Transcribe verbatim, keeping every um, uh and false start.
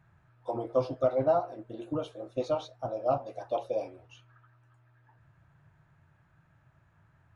Comenzó su carrera en películas francesas a la edad de catorce años.